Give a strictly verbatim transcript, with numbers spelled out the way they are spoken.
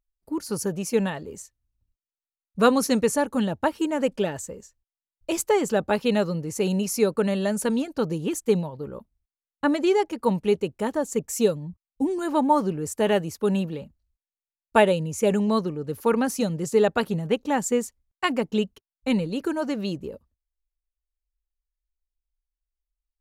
Cursos adicionales. Vamos a empezar con la página de clases. Esta es la página donde se inició con el lanzamiento de este módulo. A medida que complete cada sección, un nuevo módulo estará disponible. Para iniciar un módulo de formación desde la página de clases, haga clic en el icono de vídeo.